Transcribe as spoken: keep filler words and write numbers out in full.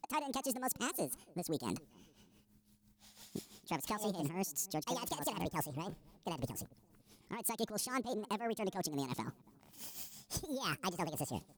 tight end catches the most passes this weekend. Travis Kelce and Hurst. George Kittle. Oh, yeah, it's, it's going to have to be Kelce, right? It's going to have to be Kelce. All right, Psychic. Will Sean Payton ever return to coaching in the N F L? Yeah, I just don't think it's this year.